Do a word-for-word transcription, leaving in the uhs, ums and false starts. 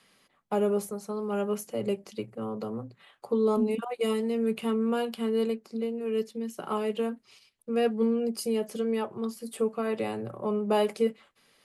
Arabasına sanırım arabası da elektrikli o adamın kullanıyor. Yani mükemmel, kendi elektriklerini üretmesi ayrı ve bunun için yatırım yapması çok ayrı yani. Onu belki